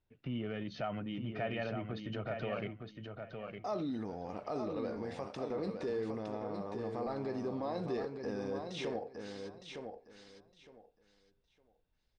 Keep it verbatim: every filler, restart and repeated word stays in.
diciamo, di, di carriera di questi giocatori, di questi giocatori. Allora, allora, beh, mi hai fatto veramente una, una valanga di domande, eh, diciamo, eh, diciamo,